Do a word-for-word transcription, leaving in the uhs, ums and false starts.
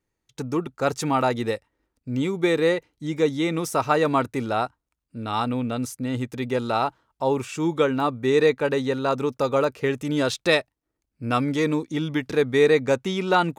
ದುಡ್ಡ್ ಖರ್ಚ್ ಮಾಡಾಗಿದೆ, ನೀವ್ ಬೇರೆ ಈಗ ಏನೂ ಸಹಾಯ ಮಾಡ್ತಿಲ್ಲ. ನಾನು ನನ್ ಸ್ನೇಹಿತ್ರಿಗೆಲ್ಲ ಅವ್ರ್ ಷೂಗಳ್ನ ಬೇರೆ ಕಡೆ ಎಲ್ಲಾದ್ರೂ ತಗೊಳಕ್ ಹೇಳ್ತೀನಿ ಅಷ್ಟೇ. ನಮ್ಗೇನು ಇಲ್ಲ್ ಬಿಟ್ರೆ ಬೇರೆ ಗತಿಯಿಲ್ಲ ಅನ್ಕೊಳಿ.